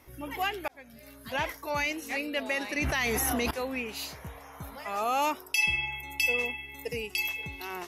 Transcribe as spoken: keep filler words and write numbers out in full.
Magkuhan ba? Drop coins, ring the bell three times. Make a wish. Oh. Two, three. Ah.